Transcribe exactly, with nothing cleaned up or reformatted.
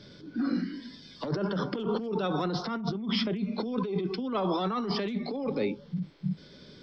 او دلته خپل کور د افغانستان زموږ شریک کور دی، د ټولو افغانانو شریک کور دی.